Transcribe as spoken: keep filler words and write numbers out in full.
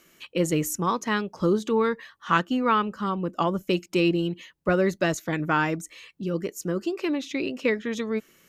is a small town closed door hockey rom-com with all the fake dating, brother's best friend vibes. You'll get smoking chemistry and characters are